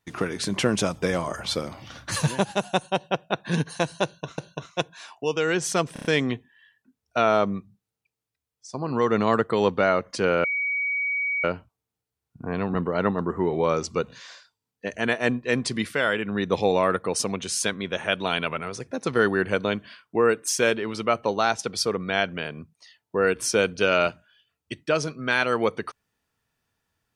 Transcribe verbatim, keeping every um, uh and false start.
critics, and it turns out they are. So, well, there is something. Um, someone wrote an article about. Uh, uh, I don't remember. I don't remember who it was, but and and and to be fair, I didn't read the whole article. Someone just sent me the headline of it, and I was like, "That's a very weird headline." Where it said it was about the last episode of Mad Men, where it said uh, it doesn't matter what the